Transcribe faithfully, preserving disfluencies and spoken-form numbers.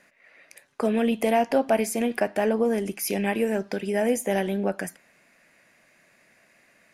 Como literato aparece en el Catálogo del Diccionario de Autoridades de la Lengua Castellana.